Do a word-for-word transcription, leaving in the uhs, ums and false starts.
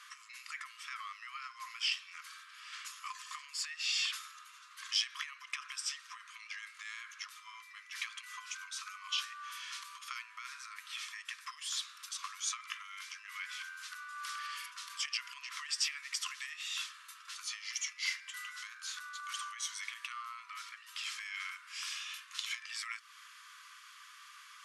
montrer comment faire un muret à voir machine. Alors pour commencer, j'ai pris un bout de carte plastique, vous pouvez prendre du M D F, du bois, même du carton fort, je pense que ça doit marcher, pour faire une base qui fait quatre pouces, ce sera le socle du muret. Ensuite je prends du polystyrène extrudé, ça c'est juste une chute toute bête, ça peut se trouver si vous avez quelqu'un dans la famille qui fait, euh, qui fait de l'isolation.